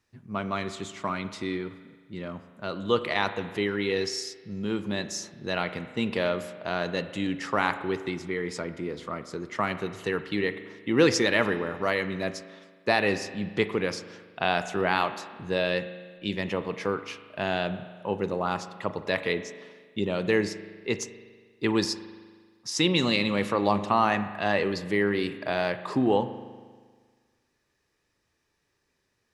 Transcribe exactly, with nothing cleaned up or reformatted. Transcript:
My mind is just trying to, you know, uh, look at the various movements that I can think of uh, that do track with these various ideas, right? So the triumph of the therapeutic, you really see that everywhere, right? I mean, that's, that is ubiquitous uh, throughout the evangelical church um, over the last couple decades. You know, there's, it's, it was seemingly anyway, for a long time, uh, it was very uh, cool